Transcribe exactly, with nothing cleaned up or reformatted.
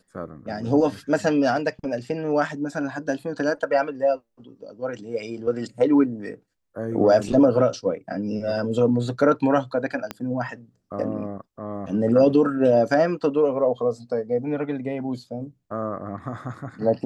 فعلا يعني هو في مثلا عندك من ألفين وواحد مثلا لحد ألفين وثلاثة بيعمل اللي هي الادوار اللي هي ايه الواد الحلو اللي ايوه وافلام بالظبط. اغراء شويه يعني. مز- مذكرات مراهقه ده كان ألفين وواحد. كان اه اه كان اللي هو دور، فاهم انت، دور اغراء وخلاص، انت جايبين الراجل اللي جاي يبوس، فاهم. اه اه لكن